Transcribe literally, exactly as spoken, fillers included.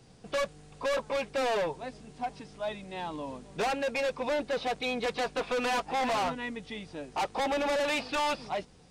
tot corpul tău. Bless and touch this lady now, Lord. Doamne, binecuvântă și atinge această femeie acum. In the name of Jesus. Acum în numele lui Iisus.